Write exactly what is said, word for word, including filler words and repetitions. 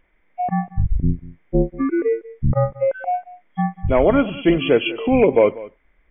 Now, one of the things that's cool about